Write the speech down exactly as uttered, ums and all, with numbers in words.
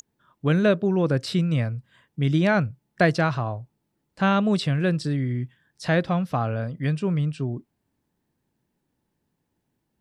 文勒部落的青年米利安戴家豪，他目前任职于财团法人原住民族